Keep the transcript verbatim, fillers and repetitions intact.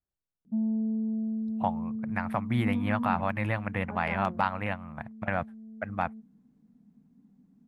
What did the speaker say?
ของหนังซอมบี้อะไรอย่างงี้มากกว่าเพราะในเรื่องมันเดินไหวว่าบางเรื่องอะมันแบบมันแบบ